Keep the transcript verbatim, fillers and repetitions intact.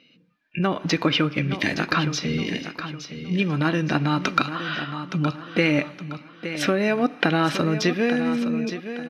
の自己表現みたいな感じにもなるんだなとか思って、それを思ったらその自分